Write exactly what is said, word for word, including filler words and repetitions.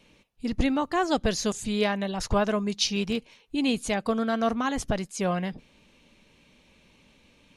Il primo caso per Sofia nella squadra omicidi inizia con una normale sparizione.